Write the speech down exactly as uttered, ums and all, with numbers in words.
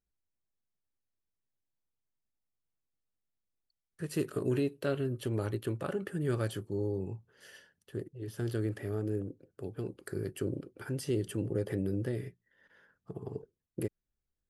그치, 어, 우리 딸은 좀 말이 좀 빠른 편이어가지고, 좀 일상적인 대화는 뭐, 평, 그, 좀, 한지 좀 오래됐는데, 어,